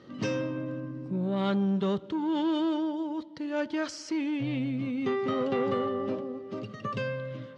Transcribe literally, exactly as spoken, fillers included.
Cuando tú te hayas ido,